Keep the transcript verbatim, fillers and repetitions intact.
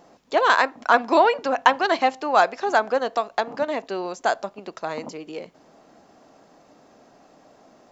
ya lah I'm I'm going to I'm gonna have to what because I'm gonna talk I'm gonna have to start talking to clients already eh